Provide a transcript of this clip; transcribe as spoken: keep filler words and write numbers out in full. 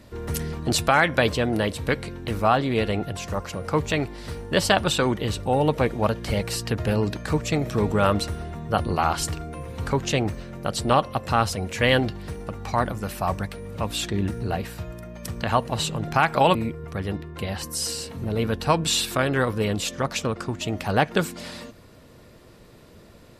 Inspired by Jim Knight's book, Evaluating Instructional Coaching, this episode is all about what it takes to build coaching programs that last. Coaching that's not a passing trend, but part of the fabric of school life. To help us unpack all of you brilliant guests, Maliva Tubbs, founder of the Instructional Coaching Collective,